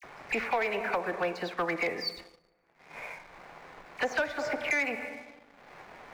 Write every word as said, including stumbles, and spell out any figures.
before any COVID wages were reduced. The Social Security